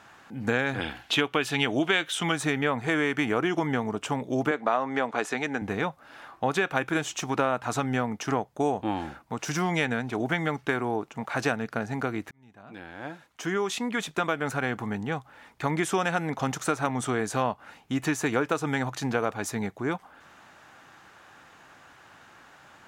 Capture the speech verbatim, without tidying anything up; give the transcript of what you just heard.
네, 네. 지역 발생이 오백이십삼 명, 해외 유입이 십칠 명으로 총 오백사십 명 발생했는데요. 어제 발표된 수치보다 다섯 명 줄었고 음. 뭐 주중에는 이제 오백 명대로 좀 가지 않을까 하는 생각이 듭니다. 네. 주요 신규 집단 발병 사례를 보면요. 경기 수원의 한 건축사 사무소에서 이틀 새 십오 명의 확진자가 발생했고요.